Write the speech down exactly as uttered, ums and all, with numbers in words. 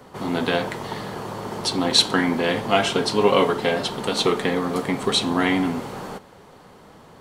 on the deck. It's a nice spring day. Well, actually, it's a little overcast, but that's okay. We're looking for some rain and